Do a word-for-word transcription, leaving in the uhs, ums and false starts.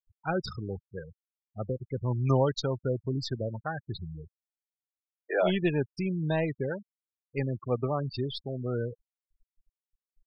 uitgelokt werd. Maar ik heb nog nooit zoveel politie bij elkaar gezien. Ja. Iedere tien meter in een kwadrantje stonden